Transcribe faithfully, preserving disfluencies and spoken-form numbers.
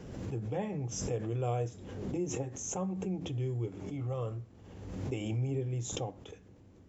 The banks that realized this had something to do with Iran, they immediately stopped it.